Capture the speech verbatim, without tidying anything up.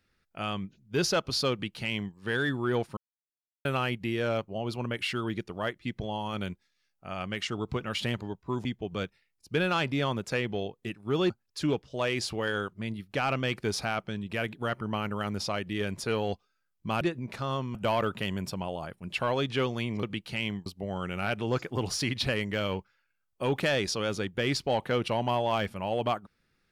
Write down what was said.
Um, this episode became very real for an idea. We always want to make sure we get the right people on and uh, make sure we're putting our stamp of approval people, but it's been an idea on the table. It really to a place where, man, you've got to make this happen. You got to wrap your mind around this idea until my didn't come daughter came into my life. When Charlie Jolene became was born, and I had to look at little C J and go, okay, so as a baseball coach all my life and all about